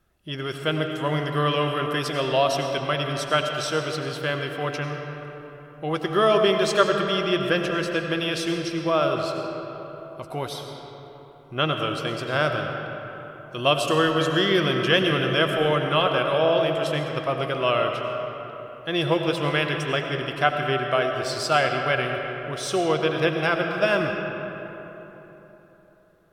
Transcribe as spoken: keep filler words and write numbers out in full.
Either with Fenwick throwing the girl over and facing a lawsuit that might even scratch the surface of his family fortune, or with the girl being discovered to be the adventuress that many assumed she was. Of course, none of those things had happened. The love story was real and genuine and therefore not at all interesting to the public at large. Any hopeless romantics likely to be captivated by the society wedding were sore that it hadn't happened to them.